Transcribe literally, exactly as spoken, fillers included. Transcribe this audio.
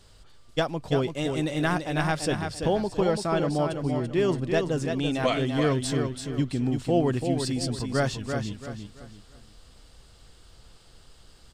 Got McCoy, got McCoy. And, and, and, I, and I have said this. Paul McCoy are signed on multiple year deals, but that doesn't mean after a year or two you can move forward if you see some progression from you.